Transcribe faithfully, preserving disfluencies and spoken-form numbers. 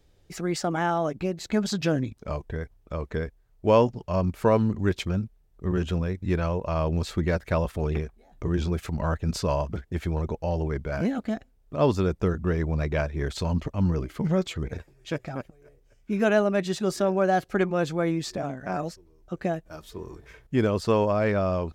three somehow. Like, just give us a journey. Okay, okay. Well, I'm from Richmond originally, you know, uh, once we got to California, originally from Arkansas, if you want to go all the way back. Yeah, okay. I was in the third grade when I got here, so I'm I'm really from Richmond. You go to elementary school somewhere, that's pretty much where you start. Absolutely. Okay. Absolutely. You know, so I, uh,